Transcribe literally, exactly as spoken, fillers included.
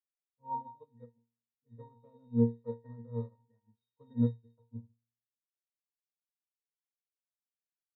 هو موضوع الجو، الجو فعلًا في كندا يعني كل الناس بتشتكي منه.